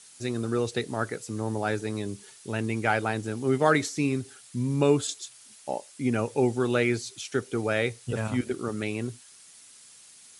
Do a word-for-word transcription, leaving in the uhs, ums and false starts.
in the real estate market, some normalizing in lending guidelines. And we've already seen most, you know, overlays stripped away, the yeah. few that remain.